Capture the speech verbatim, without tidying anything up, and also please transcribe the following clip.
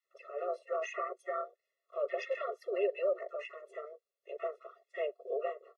调料需要刷浆，呃，它市场是没有没有买到刷浆，没办法，在国外嘛，